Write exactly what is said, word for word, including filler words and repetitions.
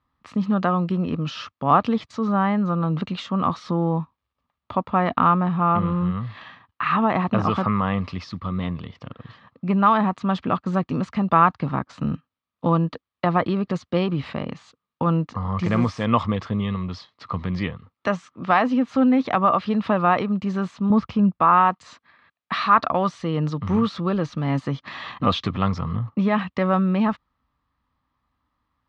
es nicht nur darum ging, eben sportlich zu sein, sondern wirklich schon auch so Popeye-Arme haben. Mhm. Aber er hat also auch vermeintlich super männlich dadurch. Genau, er hat zum Beispiel auch gesagt, ihm ist kein Bart gewachsen. Und er war ewig das Babyface. Und oh, okay, dann musste er noch mehr trainieren, um das zu kompensieren. Das weiß ich jetzt so nicht, aber auf jeden Fall war eben dieses Muskeln, Bart, hart aussehen, so mhm. Bruce Willis-mäßig. Das stimmt langsam, ne? Ja, der war mehr